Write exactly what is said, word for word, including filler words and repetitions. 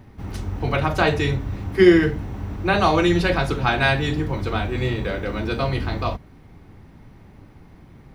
ผมประทับใจจริงคือแน่นอนวันนี้ไม่ใช่ครั้งสุดท้ายแน่ที่ที่ผมจะมาที่นี่เดี๋ยวเดี๋ยวมันจะต้องมีครั้งต่อ